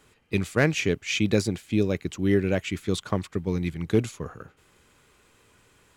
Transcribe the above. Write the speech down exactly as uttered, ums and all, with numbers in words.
in friendship, she doesn't feel like it's weird. It actually feels comfortable and even good for her.